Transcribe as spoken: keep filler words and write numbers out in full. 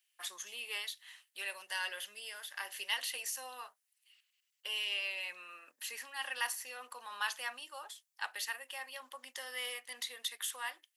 sus ligues, yo le contaba los míos. Al final se hizo, eh, se hizo una relación como más de amigos, a pesar de que había un poquito de tensión sexual,